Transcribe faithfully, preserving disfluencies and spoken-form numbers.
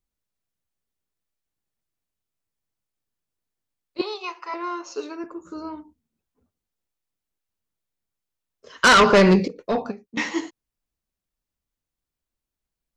Ih, caraças, grande confusão. Ah, ok, muito tipo, ok.